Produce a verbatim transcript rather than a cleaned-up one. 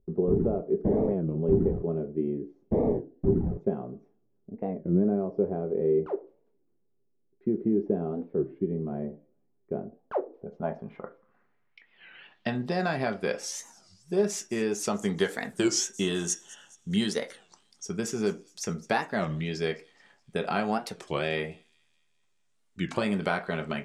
blows up, it's going to randomly pick one of these sounds. Okay. And then I also have a pew pew sound for shooting my gun. That's nice and short. And then I have this. This is something different. This is music. So this is a some background music that I want to play, be playing in the background of my